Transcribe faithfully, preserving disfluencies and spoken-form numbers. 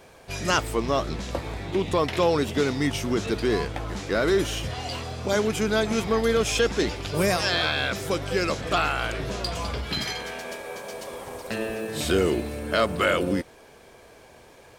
Not for nothing. Lou Tontone's gonna meet you with the beer. Gavish? Why would you not use Marino shipping? Well... Ah, forget about it. So, how about we...